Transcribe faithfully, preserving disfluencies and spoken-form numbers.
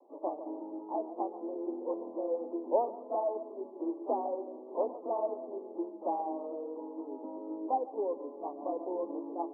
Ein Paket und Geld und weiß nicht die Zeit und weiß nicht die Zeit. Bei Burgenschlag, bei Burgenschlag.